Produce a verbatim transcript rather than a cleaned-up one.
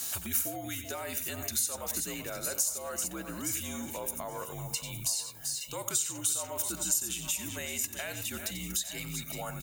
Before we dive into some of the data, let's start with a review of our own teams. Talk us through some of the decisions you made and your teams game week one